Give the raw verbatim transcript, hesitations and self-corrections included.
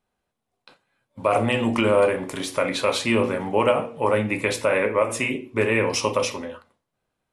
Barne nukleoaren kristalizazio denbora oraindik ez da ebatzi bere osotasunean.